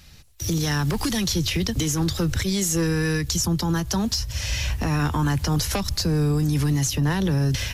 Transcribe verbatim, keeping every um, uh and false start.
Il y a beaucoup d'inquiétudes, des entreprises euh, qui sont en attente, euh, en attente forte euh, au niveau national.